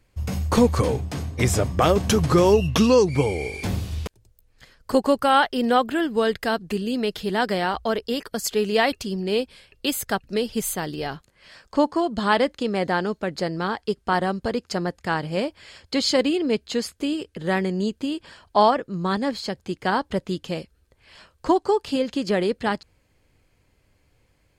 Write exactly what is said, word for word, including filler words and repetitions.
Coco is about to go global. Kho-kho का inaugural world cup Delhi में खेला गया और एक ऑस्ट्रेलियाई टीम ने इस कप में हिस्सा लिया। खो-खो भारत के मैदानों पर जन्मा एक पारंपरिक चमत्कार है जो शरीर में चुस्ती, रणनीति और मानव शक्ति का प्रतीक है। खो-खो खेल की जड़ें प्राचीन